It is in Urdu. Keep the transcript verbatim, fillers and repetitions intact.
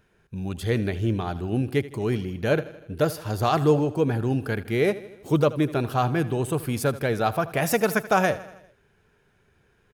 مجھے نہیں معلوم کہ کوئی لیڈر دس ہزار لوگوں کو محروم کر کے خود اپنی تنخواہ میں دو سو فیصد کا اضافہ کیسے کر سکتا ہے۔